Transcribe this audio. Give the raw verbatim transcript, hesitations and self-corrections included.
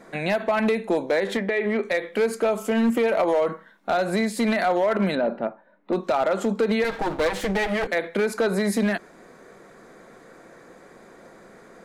अनन्या पांडे को best debut actress का film fair award जी सिने award मिला था, तो तारा सुतारिया को बेस्ट डेब्यू एक्ट्रेस का जी सिने